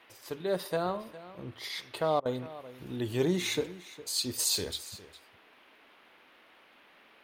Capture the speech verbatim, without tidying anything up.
Tlata n tcekkaṛin n legric si tessirt.